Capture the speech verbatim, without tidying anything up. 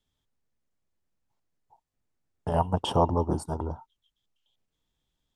يا عم ان شاء الله باذن الله.